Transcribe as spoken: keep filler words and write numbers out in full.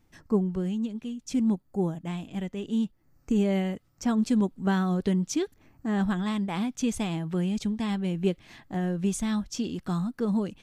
cùng với những cái chuyên mục của đài rờ tê i. Thì uh, trong chuyên mục vào tuần trước, uh, Hoàng Lan đã chia sẻ với chúng ta về việc uh, vì sao chị có cơ hội